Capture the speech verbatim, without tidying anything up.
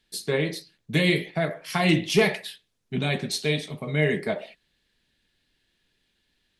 States. They have hijacked United States of America.